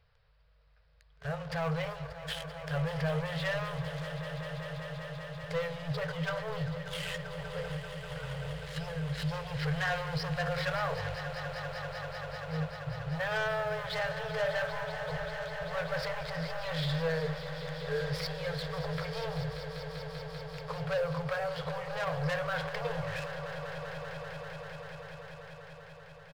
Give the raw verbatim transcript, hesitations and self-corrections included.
Não, talvez, talvez, talvez eu tenha cruzado muito. Fiquei infernado no Centro Nacional. Não, eu já vi, já vi umas maçanitazinhas assim, eles me acompanham. Comparados com o Leão, eram mais pequeninos.